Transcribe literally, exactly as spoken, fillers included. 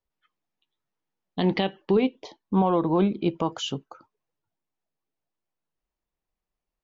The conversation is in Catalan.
En cap buit, molt orgull i poc suc.